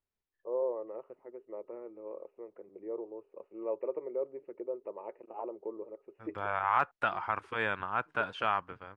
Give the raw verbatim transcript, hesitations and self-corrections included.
اه انا اخر حاجه سمعتها اللي هو اصلا كان مليار ونص. اصل لو ثلاثة مليار دي فكده انت معاك العالم كله هناك في ده الصين. عتق حرفيا، عتق شعب، فاهم.